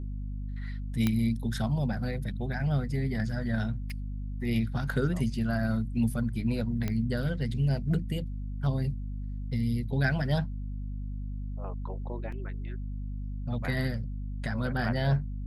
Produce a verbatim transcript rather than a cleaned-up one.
Thì cuộc sống mà bạn ơi, phải cố gắng thôi chứ giờ sao giờ. Thì quá khứ thì chỉ là một phần kỷ niệm để nhớ để chúng ta bước tiếp thôi. Thì cố gắng bạn nhé. Ờ, cũng cố gắng bạn nhé. Ok, Bạn cảm cố ơn gắng bạn lắm nha. nha.